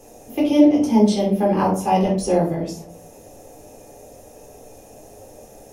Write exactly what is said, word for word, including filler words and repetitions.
Significant attention from outside observers.